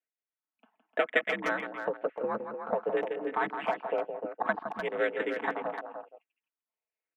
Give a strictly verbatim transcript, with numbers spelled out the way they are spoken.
Doctor Ingram was the fourth president vice chancellor of Clemson University Campus.